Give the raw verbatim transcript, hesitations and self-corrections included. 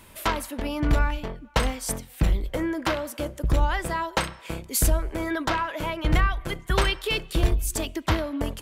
Fights for being my best friend, and the girls get the claws out. There's something about hanging out with the wicked kids. Take the pill, make